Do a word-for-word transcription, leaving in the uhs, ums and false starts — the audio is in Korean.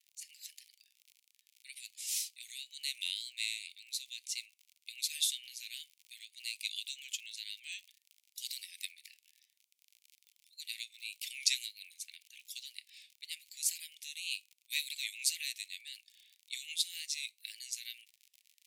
생각한다는 거예요. 여러분, 여러분의 마음에 용서받지, 용서할 수 없는 사람, 여러분에게 어둠을 주는 사람을 걷어내야 됩니다. 혹은 여러분이 경쟁하고 있는 사람들을 걷어내야. 왜냐하면 그 사람들이 왜 우리가 용서를 해야 되냐면, 용서하지 않은 사람,